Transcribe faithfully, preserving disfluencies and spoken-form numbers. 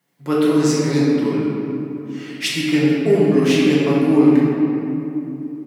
pătrunzi gândul. Știi când umblu și când mă culc,